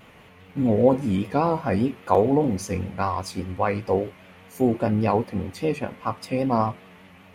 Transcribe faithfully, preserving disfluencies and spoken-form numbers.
我依家喺九龍城衙前圍道，附近有停車場泊車嗎